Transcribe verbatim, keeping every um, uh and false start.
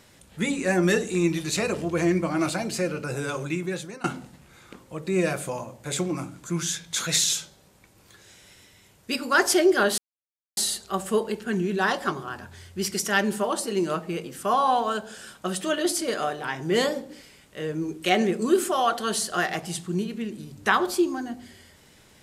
Vi er med i en lille teatergruppe herinde på Randers Ansatte, der hedder Olivias Venner. Og det er for personer plus tres. Vi kunne godt tænke os at få et par nye legekammerater. Vi skal starte en forestilling op her i foråret, og hvis du har lyst til at lege med, øhm, gerne vil udfordres og er disponibel i dagtimerne,